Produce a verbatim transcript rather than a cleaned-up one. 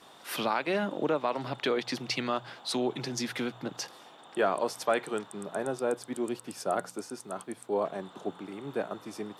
Frage oder warum habt ihr euch diesem Thema so intensiv gewidmet? Ja, aus zwei Gründen. Einerseits, wie du richtig sagst, es ist nach wie vor ein Problem. Der Antisemitismus